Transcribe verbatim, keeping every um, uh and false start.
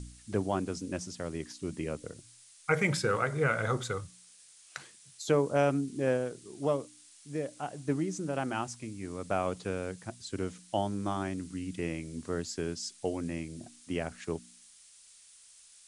the one doesn't necessarily exclude the other. I think so. I, yeah, I hope so. So, um, uh, well, the uh, the reason that I'm asking you about uh, sort of online reading versus owning the actual